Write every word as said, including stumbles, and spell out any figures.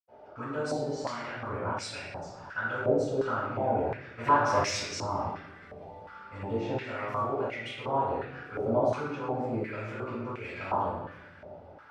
Windows all side and rear aspects, and a bolstered dining area with access to the side. In addition, there are four bedrooms provided, with the master enjoying view overlooking the rear garden.